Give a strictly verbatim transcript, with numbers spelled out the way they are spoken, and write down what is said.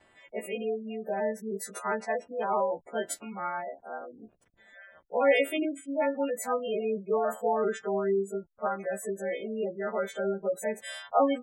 if any of you guys need to contact me, I'll put my, um, or if any of you guys want to tell me any of your horror stories of prom dresses or any of your horror stories websites, I'll leave